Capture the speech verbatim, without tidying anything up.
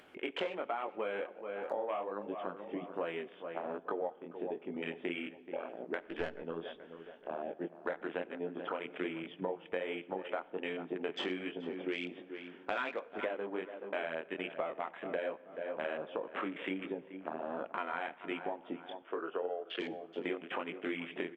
It came about where, where all our under twenty-three players uh, go off into the community, uh, representing us, uh, re representing the under twenty-threes most days, most afternoons in the twos and the threes. And I got together with uh, Denise Barrett-Baxendale, uh, sort of pre-season, uh, and I actually wanted for us all to, for the under twenty-threes to